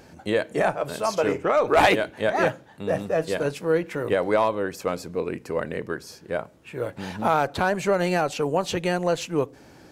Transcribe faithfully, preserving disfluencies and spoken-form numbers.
Yeah, yeah, of somebody, true. right? Yeah, yeah, yeah. yeah. Mm-hmm. that, that's yeah. that's very true. Yeah, we all have a responsibility to our neighbors. Yeah, sure. Mm-hmm. uh, time's running out, so once again, let's do a